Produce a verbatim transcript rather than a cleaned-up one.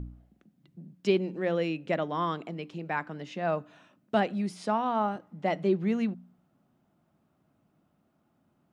didn't really get along, and they came back on the show. But you saw that they really